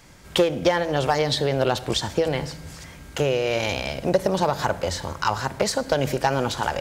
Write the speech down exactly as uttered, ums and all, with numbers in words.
que ya nos vayan subiendo las pulsaciones, que empecemos a bajar peso, a bajar peso tonificándonos a la vez.